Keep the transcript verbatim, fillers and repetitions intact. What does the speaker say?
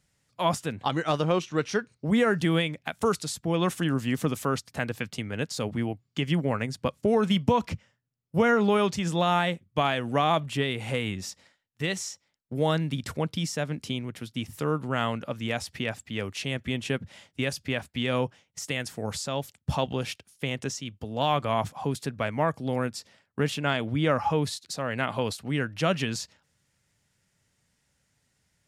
Austin. I'm your other host, Richard. We are doing, at first, a spoiler-free review for the first ten to fifteen minutes, so we will give you warnings. But for the book, Where Loyalties Lie by Rob J. Hayes, this won the twenty seventeen, which was the third round of the S P F B O Championship. The S P F B O stands for Self-Published Fantasy Blog Off, hosted by Mark Lawrence. Rich and I, we are hosts, sorry, not hosts, we are judges.